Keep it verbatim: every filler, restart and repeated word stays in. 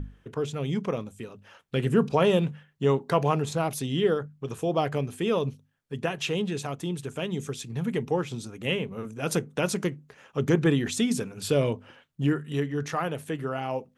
the personnel you put on the field. Like if you're playing, you know, a couple hundred snaps a year with a fullback on the field, like that changes how teams defend you for significant portions of the game. That's a, that's a good, a good bit of your season. And so you're, you're trying to figure out